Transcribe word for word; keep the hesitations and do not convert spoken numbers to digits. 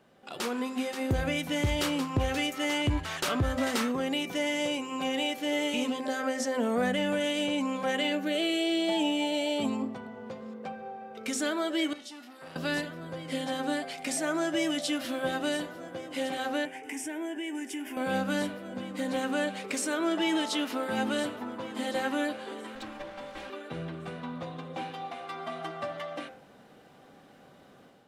I wanna give you everything, everything. I'ma buy you anything, anything. Even diamonds in a wedding ring, wedding ring. Cause I'ma be with you forever and ever. Cause I'ma be with you forever and ever. Cause I'ma be with you forever and ever. Cause I'ma be with you forever and ever.